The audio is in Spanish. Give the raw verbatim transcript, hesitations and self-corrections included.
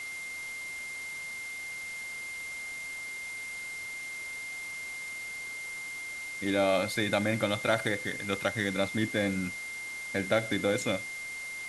Y lo, sí, también con los trajes que, los trajes que transmiten el tacto y todo eso.